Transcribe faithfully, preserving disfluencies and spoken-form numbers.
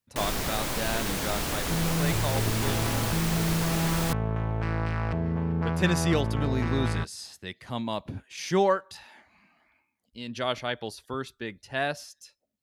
talk about that, and Josh might play call decision. But Tennessee ultimately loses. They come up short in Josh Heupel's first big test.